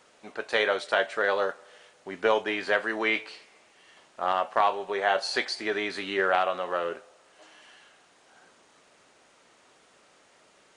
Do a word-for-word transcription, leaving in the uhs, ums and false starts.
and potatoes type trailer. We build these every week. Uh, probably have sixty of these a year out on the road.